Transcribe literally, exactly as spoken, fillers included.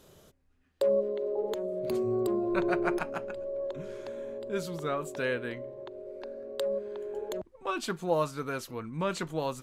This was outstanding. Much applause to this one. Much applause.